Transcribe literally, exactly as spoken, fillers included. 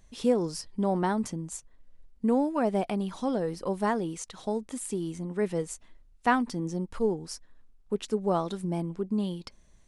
hills nor mountains, nor were there any hollows or valleys to hold the seas and rivers, fountains and pools, which the world of men would need.